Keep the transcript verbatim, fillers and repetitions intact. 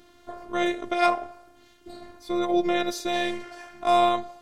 right about. So the old man is saying, um,